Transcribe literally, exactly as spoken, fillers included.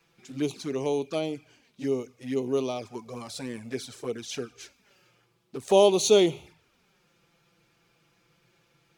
If you listen to the whole thing, you'll, you'll realize what God's saying. This is for the church. The Father say,